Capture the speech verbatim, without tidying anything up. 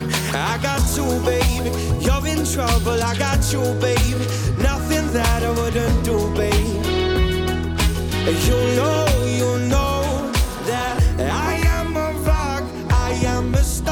I got you, baby. You're in trouble. I got you, baby. Nothing that I wouldn't do, baby. You know, you know that I am a rock. I am a star.